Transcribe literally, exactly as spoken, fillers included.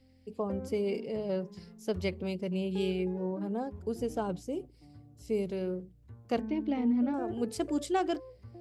कौन से सब्जेक्ट में करनी है, ये वो है ना, उस हिसाब से फिर करते हैं प्लान, है ना। मुझसे पूछना अगर